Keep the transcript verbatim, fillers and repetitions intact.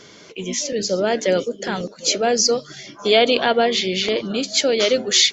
igisubizo bajyaga gutanga ku kibazo yari abajije ni cyo yari gushingira